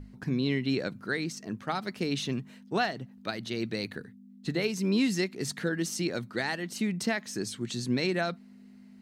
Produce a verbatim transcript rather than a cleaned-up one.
community of grace and provocation led by Jay Baker. Today's music is courtesy of Gratitude Texas, which is made up